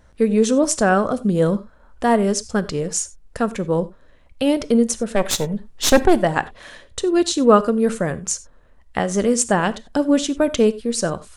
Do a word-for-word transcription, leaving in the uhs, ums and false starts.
Your usual style of meal, that is plenteous, comfortable, and in its perfection, shall be that to which you welcome your friends, as it is that of which you partake yourself.